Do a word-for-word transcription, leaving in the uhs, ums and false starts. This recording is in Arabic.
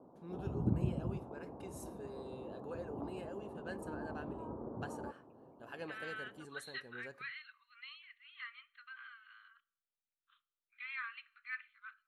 في مود الاغنيه قوي، فبركز في اجواء الاغنيه قوي، فبنسى بقى انا بعمل ايه، بسرح. لو حاجه محتاجه يعني تركيز مثلا تخش في كمذاكره. أجواء الأغنية دي، يعني أنت بقى جاي عليك بجري بقى.